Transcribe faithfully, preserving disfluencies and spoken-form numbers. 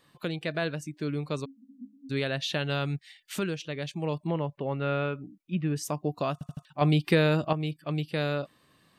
sokkal inkább elveszi tőlünk azok jelesen fölösleges, monoton időszakokat, amik, amik, amik